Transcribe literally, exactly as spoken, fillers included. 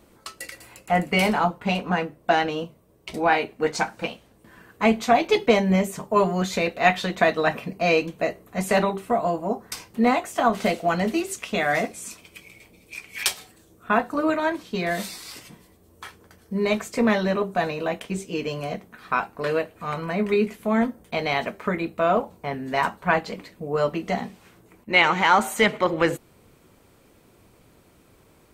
And then I'll paint my bunny white with chalk paint. I tried to bend this oval shape, actually tried to like an egg, but I settled for oval. Next, I'll take one of these carrots, hot glue it on here, next to my little bunny like he's eating it, hot glue it on my wreath form, and add a pretty bow, and that project will be done. Now, how simple was